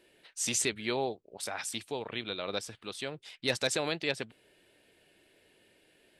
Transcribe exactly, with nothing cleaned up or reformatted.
Sí se vio, o sea, sí fue horrible, la verdad, esa explosión. Y hasta ese momento ya se